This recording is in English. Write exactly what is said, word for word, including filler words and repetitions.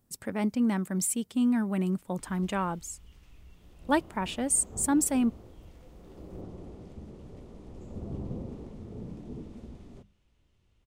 is preventing them from seeking or winning full-time jobs. Like Precious, some say